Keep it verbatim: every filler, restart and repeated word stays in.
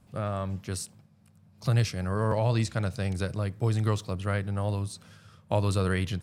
um, just clinician or, or all these kind of things at like Boys and Girls Clubs, right? And all those, all those other agents.